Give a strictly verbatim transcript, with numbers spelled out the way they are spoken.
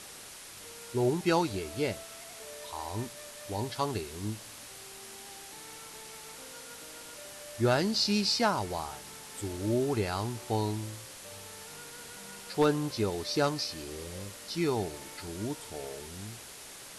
龙标野宴，唐·王昌龄。元夕下晚足凉风，春酒相携旧竹丛。